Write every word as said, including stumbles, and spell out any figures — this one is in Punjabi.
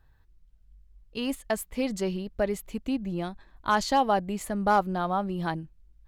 ਇਸ ਅਸਥਿਰ ਜਿਹੀ ਪਰਿਸਥਿਤੀ ਦੀਆਂ ਆਸ਼ਾਵਾਦੀ ਸੰਭਾਵਨਾਵਾਂ ਵੀ ਹਨ.